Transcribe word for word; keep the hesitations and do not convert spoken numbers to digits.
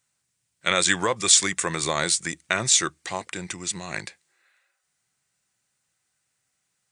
And as he rubbed the sleep from his eyes, the answer popped into his mind.